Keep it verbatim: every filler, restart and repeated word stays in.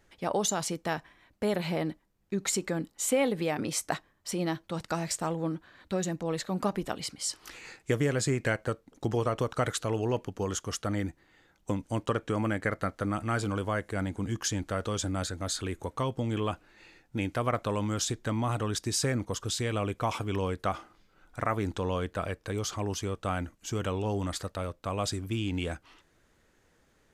ja osa sitä perheen yksikön selviämistä siinä tuhatkahdeksansataaluvun toisen puoliskon kapitalismissa. Ja vielä siitä, että kun puhutaan tuhatkahdeksansataaluvun loppupuoliskosta, niin on, on todettu jo moneen kertaan, että naisen oli vaikea niin kuin yksin tai toisen naisen kanssa liikkua kaupungilla, niin tavaratalo myös sitten mahdollisti sen, koska siellä oli kahviloita, ravintoloita, että jos halusi jotain syödä lounasta tai ottaa lasin viiniä,